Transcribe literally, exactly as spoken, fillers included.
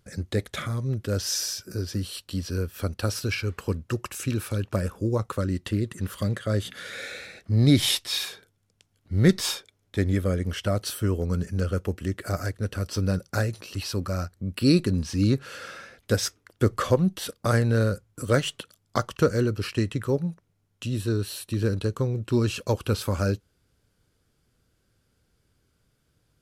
entdeckt haben, dass sich diese fantastische Produktvielfalt bei hoher Qualität in Frankreich nicht mit den jeweiligen Staatsführungen in der Republik ereignet hat, sondern eigentlich sogar gegen sie. Das bekommt eine recht aktuelle Bestätigung, dieses, diese Entdeckung, durch auch das Verhalten